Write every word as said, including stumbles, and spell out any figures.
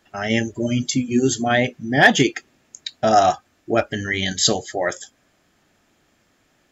I am going to use my magic uh, weaponry and so forth.